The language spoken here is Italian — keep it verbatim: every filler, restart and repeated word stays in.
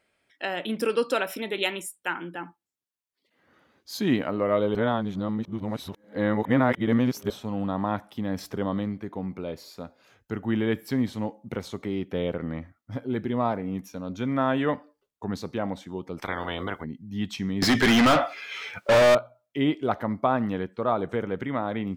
eh, introdotto alla fine degli anni settanta. Sì, allora le grandi non mi dudo mai so- eh, le medie sono una macchina estremamente complessa, per cui le elezioni sono pressoché eterne. Le primarie iniziano a gennaio, come sappiamo si vota il tre novembre, quindi dieci mesi prima, uh, e la campagna elettorale per le primarie